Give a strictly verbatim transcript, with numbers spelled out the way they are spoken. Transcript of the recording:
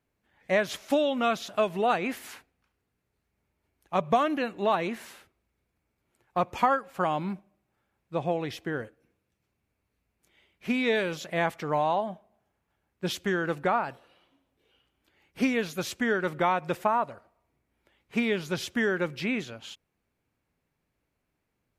as fullness of life, abundant life, apart from the Holy Spirit. He is, after all, the Spirit of God. He is the Spirit of God the Father. He is the Spirit of Jesus.